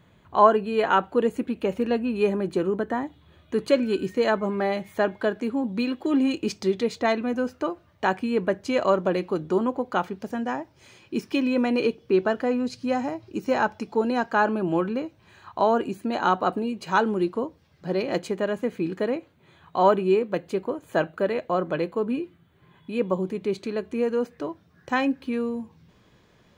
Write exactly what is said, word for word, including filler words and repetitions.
और ये आपको रेसिपी कैसी लगी ये हमें ज़रूर बताएं। तो चलिए इसे अब मैं सर्व करती हूँ बिल्कुल ही स्ट्रीट स्टाइल में दोस्तों, ताकि ये बच्चे और बड़े को दोनों को काफ़ी पसंद आए। इसके लिए मैंने एक पेपर का यूज किया है। इसे आप तिकोने आकार में मोड़ लें और इसमें आप अपनी झाल मुरी को भरें, अच्छी तरह से फील करें और ये बच्चे को सर्व करें और बड़े को भी। ये बहुत ही टेस्टी लगती है दोस्तों। Thank you.